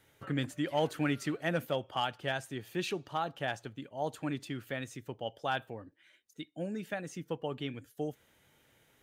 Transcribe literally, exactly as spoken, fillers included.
Welcome into the All twenty-two N F L podcast, the official podcast of the All twenty-two fantasy football platform. It's the only fantasy football game with full